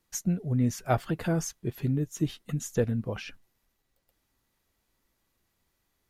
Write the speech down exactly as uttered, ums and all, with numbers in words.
Unis Unis Afrikas befindet sich in Stellenbosch.